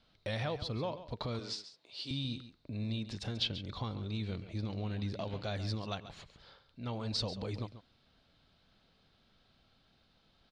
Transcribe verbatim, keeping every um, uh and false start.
It helps a lot because he needs attention. You can't leave him. He's not one of these other guys. He's not like, no insult, but he's not